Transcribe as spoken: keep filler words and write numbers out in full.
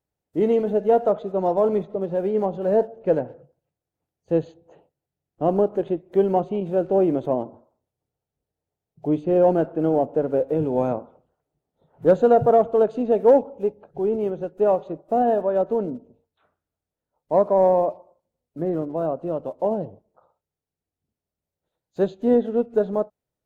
inimesed jätaksid oma valmistumise viimasele hetkele, sest nad mõtleksid, küll ma siis veel toime saan, kui see ometi nõuab terve eluaja. Ja sellepärast oleks isegi ohtlik, kui inimesed teaksid päeva ja tundi. Aga meil on vaja teada aega. Sest Jeesus ütles